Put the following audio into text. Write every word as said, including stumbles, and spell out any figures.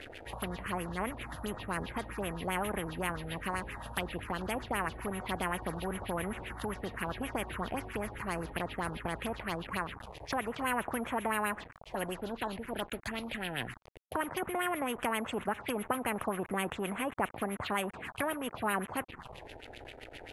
คนไทยนั้นมีความชัดเจนแล้วหรือยังนะคะไปติดตามได้จากคุณชฎาสมบูรณ์ผลผู้สื่อข่าวพิเศษของ เอส บี เอส ไทยประจำประเทศไทยค่ะสวัสดีค่ะคุณชฎาสวัสดีคุณผู้ฟังที่เคารพทุกท่านค่ะความคืบหน้าในการฉีดวัคซีนป้องกันโควิด สิบเก้า ให้กับคนไทยเพราะว่ามีความชัด